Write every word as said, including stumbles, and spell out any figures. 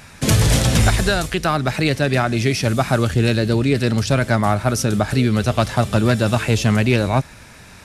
إحدى القطع البحرية التابعة لجيش البحر وخلال دورية مشتركة مع الحرس البحري بمنطقة حلق الوردة ضاحية شمالية العاصمة